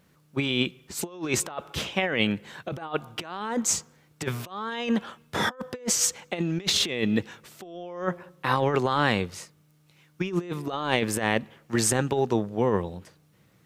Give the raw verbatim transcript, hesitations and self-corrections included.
we slowly stop caring about God's divine purpose and mission for our lives. We live lives that resemble the world.